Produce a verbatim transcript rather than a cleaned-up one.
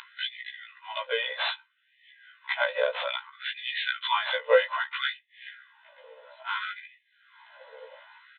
One of these. Okay, yeah, so it applies it very quickly. Um,